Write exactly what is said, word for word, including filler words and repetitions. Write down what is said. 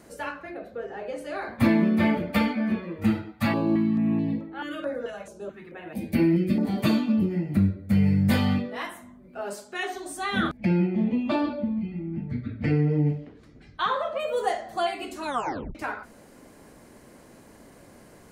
stock pickups, but I guess they are. I don't know, nobody really likes to build pickup anyway. That's a special sound. All the people that play guitar, guitar